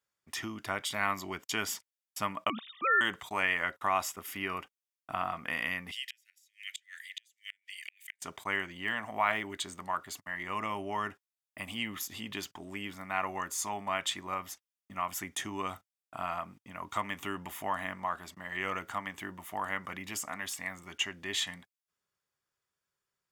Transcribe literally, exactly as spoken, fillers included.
two touchdowns with just some absurd play across the field. Um, and he just has so much where he just won the Offensive Player of the Year in Hawaii, which is the Marcus Mariota Award. And he he just believes in that award so much. He loves, you know, obviously Tua, um, you know, coming through before him, Marcus Mariota coming through before him, but he just understands the tradition